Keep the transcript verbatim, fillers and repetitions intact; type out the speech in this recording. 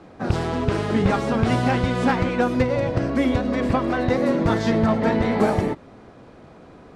Vi har så lika i taler med, vi er med family, marching up anywhere.